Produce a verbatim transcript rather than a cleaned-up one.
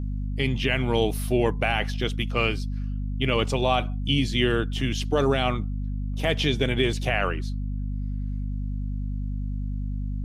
in general for backs, just because, you know, it's a lot easier to spread around catches than it is carries.